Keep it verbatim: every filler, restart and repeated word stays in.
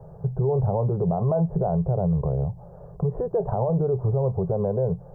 들어온 당원들도 만만치가 않다라는 거예요. 그럼 실제 당원들의 구성을 보자면은